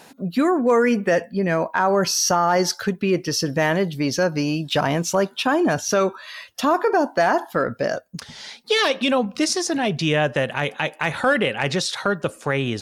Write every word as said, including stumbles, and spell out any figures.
You're worried that, you know, our size could be a disadvantage vis-a-vis giants like China. So talk about that for a bit. Yeah, you know, this is an idea that I, I, I heard it. I just heard the phrase